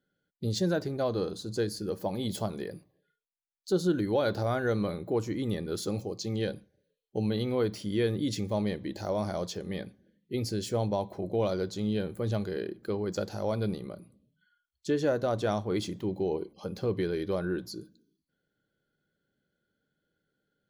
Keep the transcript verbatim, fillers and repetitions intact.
你现在听到的是这次的防疫串联，这是旅外的台湾人们过去一年的生活经验。我们因为体验疫情方面比台湾还要前面，因此希望把苦过来的经验分享给各位在台湾的你们。接下来大家会一起度过很特别的一段日子。